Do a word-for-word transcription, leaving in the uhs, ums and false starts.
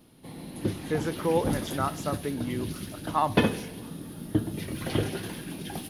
physical and it's not something you accomplish.